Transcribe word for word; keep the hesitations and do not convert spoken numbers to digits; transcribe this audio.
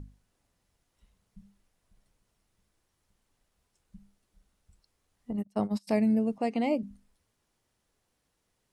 And it's almost starting to look like an egg.